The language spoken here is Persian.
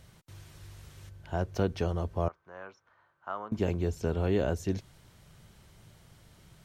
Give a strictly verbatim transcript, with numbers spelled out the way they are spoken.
حتی جان و پارتنرز، همان گنگسترهای اصیل